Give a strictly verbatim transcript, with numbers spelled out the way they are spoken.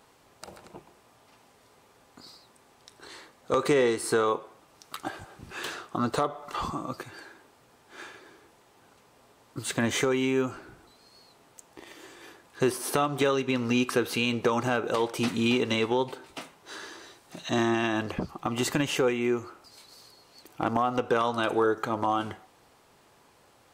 Okay, so on the top, okay, I'm just going to show you, because some Jelly Bean leaks I've seen don't have L T E enabled, and I'm just going to show you. I'm on the Bell network. I'm on